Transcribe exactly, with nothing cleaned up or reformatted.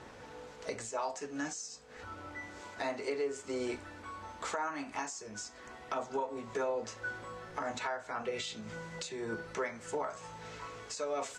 exaltedness, and it is the crowning essence of what we build our entire foundation to bring forth. So if